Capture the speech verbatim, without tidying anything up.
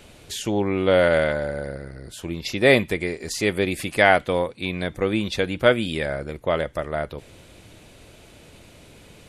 sul, uh, sull'incidente che si è verificato in provincia di Pavia, del quale ha parlato